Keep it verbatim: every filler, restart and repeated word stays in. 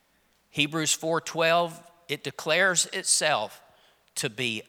Hebrews four twelve, it declares itself to be